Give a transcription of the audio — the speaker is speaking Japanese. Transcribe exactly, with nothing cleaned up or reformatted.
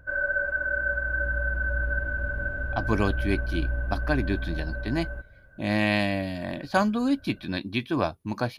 アプローチウェッジばっかりで打つんじゃなくてね、えー、サンドウェッジっていうのは実は昔